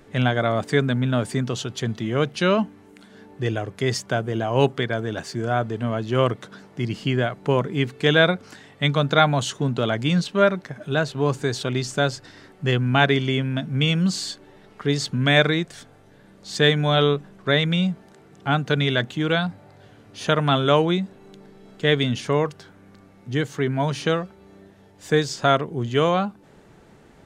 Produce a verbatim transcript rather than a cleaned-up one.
en la grabación de mil novecientos ochenta y ocho de la Orquesta de la Ópera de la Ciudad de Nueva York, dirigida por Yves Keller, encontramos junto a la Ginsberg las voces solistas de Marilyn Mims, Chris Merritt, Samuel Ramey, Anthony LaCura, Sherman Lowy, Kevin Short, Jeffrey Mosher, César Ulloa,